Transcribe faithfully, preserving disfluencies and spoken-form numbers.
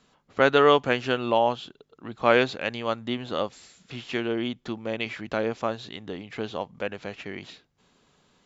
federal pension laws requires anyone deemed a fiduciary to manage retirement funds in the interests of beneficiaries